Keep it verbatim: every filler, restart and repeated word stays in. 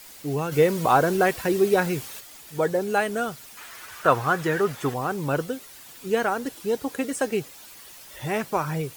उहा गेम ॿारनि लाइ ठाही वई आहे, वॾनि लाइ न। तव्हां जहिड़ो जुवान मर्द इहा रांदि कीअं थो खेॾे सघे? हैफ़ आहे।